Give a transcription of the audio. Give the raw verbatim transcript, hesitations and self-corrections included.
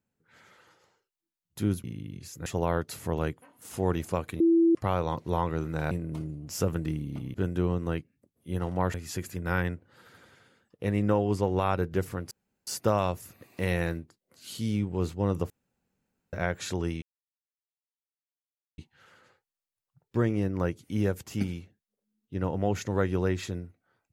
Dude's martial arts for like forty fucking, probably long, longer than that. In seventy, been doing like, you know, martial sixty-nine, and he knows a lot of different stuff. And he was one of the actually bring in like E F T, you know, emotional regulation